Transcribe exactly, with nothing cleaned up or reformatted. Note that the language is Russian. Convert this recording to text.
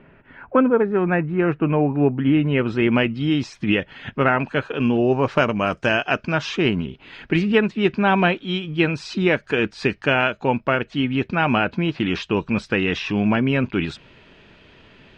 Он выразил надежду на углубление взаимодействия в рамках нового формата отношений. Президент Вьетнама и генсек ЦК Компартии Вьетнама отметили, что к настоящему моменту республика